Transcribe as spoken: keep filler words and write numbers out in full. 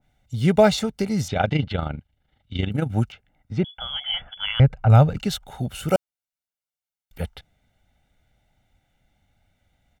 یہِ باسیوو تیلہِ زیادے جان ییلہِ مےٚ وُچھ زِ ٹٲلہِ ہٕنزِ رعایت علاوٕ ٲکِس خوبصوٗرت پٮ۪ٹھ